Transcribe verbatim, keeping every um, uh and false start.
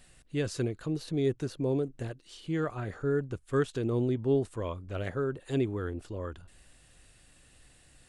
Yes, and it comes to me at this moment that here I heard the first and only bullfrog that I heard anywhere in Florida.